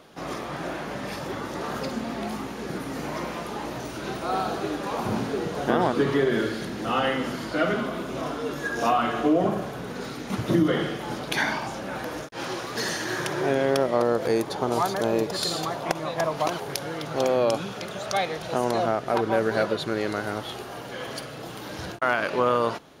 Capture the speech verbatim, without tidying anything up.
First ticket is nine seven five four two eight. There are a ton of snakes. Uh, I don't know how. I would never have this many in my house. Alright, well,